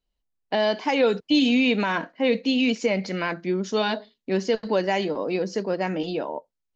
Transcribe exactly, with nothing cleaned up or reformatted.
呃，它有地域吗？它有地域限制吗？比如说有些国家有，有些国家没有。